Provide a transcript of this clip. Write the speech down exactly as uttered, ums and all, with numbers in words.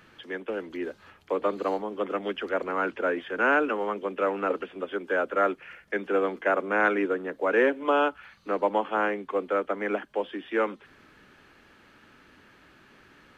acontecimientos en vida. Por lo tanto, nos vamos a encontrar mucho carnaval tradicional, nos vamos a encontrar una representación teatral entre Don Carnal y Doña Cuaresma, nos vamos a encontrar también la exposición